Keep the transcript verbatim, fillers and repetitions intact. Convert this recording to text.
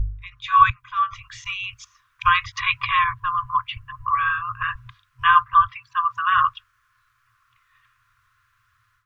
enjoying planting seeds, trying to take care of them and watching them grow, and now planting some of them out.